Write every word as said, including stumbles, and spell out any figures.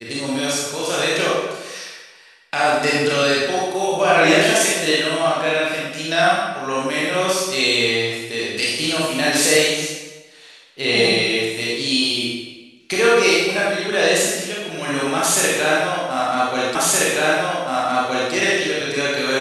tengo nuevas cosas. De hecho, ah, dentro de poco, bueno, en realidad ya se estrenó acá en Argentina, por lo menos, eh, este, Destino Final seis. Eh, este, y creo que una película de ese estilo es como lo más cercano a, a, cual, más cercano a, a cualquier estilo que tenga que ver